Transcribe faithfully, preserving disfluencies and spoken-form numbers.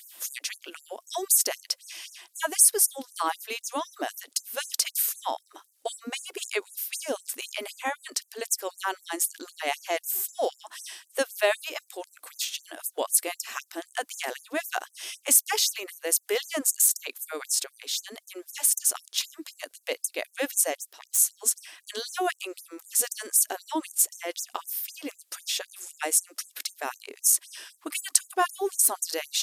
Frederick Law Olmsted. Now, this was all lively drama that diverted from, or maybe it revealed the inherent political landmines that lie ahead for, the very important question of what's going to happen at the L A River, especially now there's billions at stake for restoration, investors are champing at the bit to get River's Edge parcels, and lower-income residents along its edge are feeling the pressure of rising property values. We're going to talk about all this on today's show.